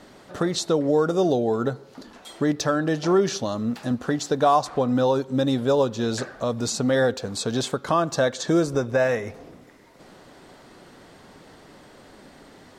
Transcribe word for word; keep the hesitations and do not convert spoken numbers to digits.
preach the word of the Lord, return to Jerusalem, and preach the gospel in many villages of the Samaritans. So just for context, who is the they?